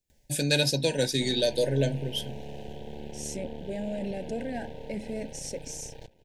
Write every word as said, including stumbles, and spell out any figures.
defender esa torre, así que la torre es la mejor opción. Sí, voy a mover la torre a F seis.